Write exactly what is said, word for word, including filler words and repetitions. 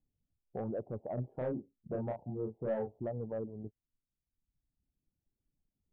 und etwas anfällt, dann machen wir es ja aus Langeweile nicht.